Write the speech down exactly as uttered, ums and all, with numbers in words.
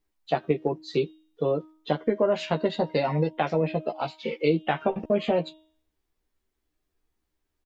চাকরি করছি, তো চাকরি করার সাথে সাথে আমাদের টাকা পয়সা তো আসছে, এই টাকা পয়সা